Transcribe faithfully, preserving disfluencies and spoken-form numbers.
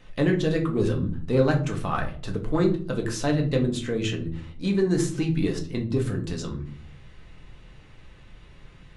Energetic rhythm, they electrify to the point of excited demonstration even the sleepiest indifferentism.